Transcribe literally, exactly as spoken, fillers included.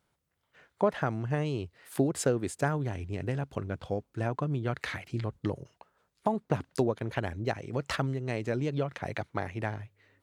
ก็ทำให้ฟู้ดเซอร์วิสเจ้าใหญ่เนี่ยได้รับผลกระทบแล้วก็มียอดขายที่ลดลงต้องปรับตัวกันขนาดใหญ่ว่าทำยังไงจะเรียกยอดขายกลับมาให้ได้